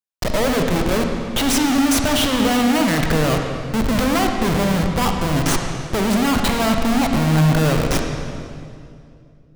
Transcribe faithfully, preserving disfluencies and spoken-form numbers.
To older people, she seemed an especially well-mannered girl, with a delightful vein of thoughtfulness that was not too often met in young girls.